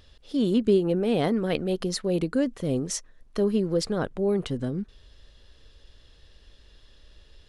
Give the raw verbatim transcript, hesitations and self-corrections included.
He, being a man, might make his way to good things, though he was not born to them.